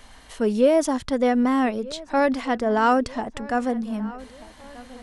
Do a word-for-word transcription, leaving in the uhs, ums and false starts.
For years after their marriage, Herd had allowed her to govern him.